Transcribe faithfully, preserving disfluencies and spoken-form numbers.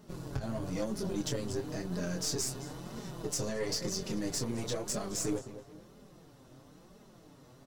I don't know, he owns it, but he trains it, and uh, it's just, it's hilarious because you can make so many jokes, obviously, with